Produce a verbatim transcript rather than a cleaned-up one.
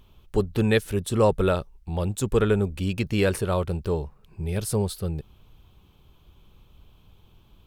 పొద్దున్నే ఫ్రిజ్ లోపల మంచు పొరలను గీకి తియ్యాల్సి రావటంతో నీరసం వస్తోంది.